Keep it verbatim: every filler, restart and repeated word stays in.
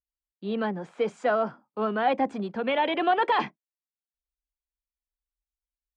今の拙者をお前たちに止められるものか。